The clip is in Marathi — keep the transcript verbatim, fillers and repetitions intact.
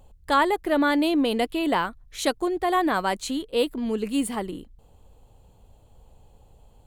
कालक्रमाने मेनकेला शकुंतला नावाची एक मुलगी झाली.